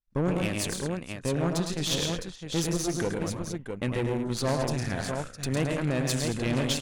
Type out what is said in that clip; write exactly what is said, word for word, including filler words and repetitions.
Bowen answered. They wanted his ship. His was a good one, and they were resolved to have, to make amends for the damage